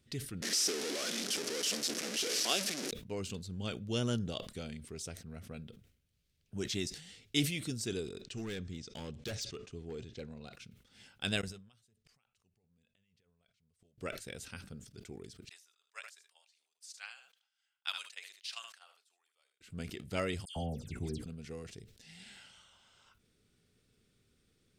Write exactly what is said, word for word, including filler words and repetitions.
different silver linings for Boris Johnson premiership. I think that Boris Johnson might well end up going for a second referendum, which is, if you consider that Tory M Ps are desperate to avoid a general election, and there is a massive practical problem in any general election before Brexit has happened for the Tories, which is that the Brexit Party would stand and would take a chunk out of the Tory vote, which would make it very hard to win a majority.